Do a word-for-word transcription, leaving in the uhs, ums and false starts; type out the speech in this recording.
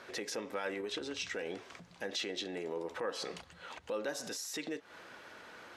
take some value, which is a string, and change the name of a person. Well, that's the signature.